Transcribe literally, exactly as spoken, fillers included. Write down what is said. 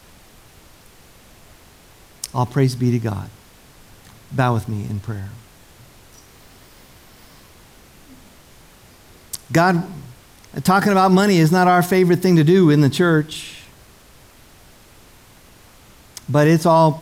All praise be to God. Bow with me in prayer. God, talking about money is not our favorite thing to do in the church, but it's all